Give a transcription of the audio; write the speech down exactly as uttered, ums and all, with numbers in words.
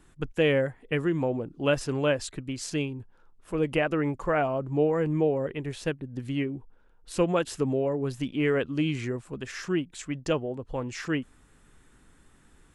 But there, every moment, less and less could be seen, for the gathering crowd more and more intercepted the view. So much the more was the ear at leisure, for the shrieks redoubled upon shrieks.